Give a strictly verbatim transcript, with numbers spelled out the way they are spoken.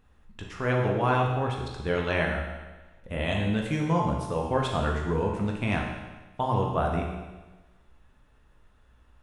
to trail the wild horses to their lair, and in a few moments the horse hunters rode from the camp, followed by the